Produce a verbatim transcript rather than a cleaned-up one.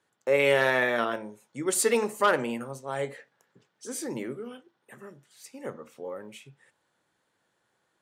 And you were sitting in front of me, and I was like, is this a new girl? I've never seen her before. And she